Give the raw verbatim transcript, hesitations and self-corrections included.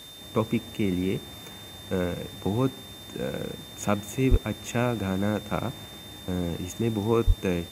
Topic के लिए बहुत सबसे अच्छा गाना था। इसमें बहुत